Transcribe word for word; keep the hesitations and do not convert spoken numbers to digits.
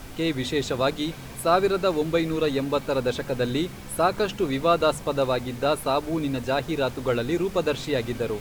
K ವಿಶೇಷವಾಗಿ ಸಾವಿರದ ಒಂಬೈನೂರ ಎಂಬತ್ತರ ದಶಕದಲ್ಲಿ ಸಾಕಷ್ಟು ವಿವಾದಾಸ್ಪದವಾಗಿದ್ದ ಸಾಬೂನಿನ ಜಾಹೀರಾತುಗಳಲ್ಲಿ ರೂಪದರ್ಶಿಯಾಗಿದ್ದರು.